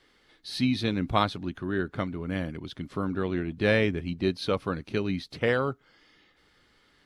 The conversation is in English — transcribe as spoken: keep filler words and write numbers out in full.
season and possibly career come to an end. It was confirmed earlier today that he did suffer an Achilles tear